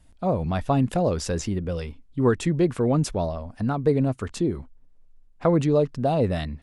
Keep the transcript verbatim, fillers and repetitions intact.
"Oh, my fine fellow," says he to Billy, "you are too big for one swallow, and not big enough for two. How would you like to die, then?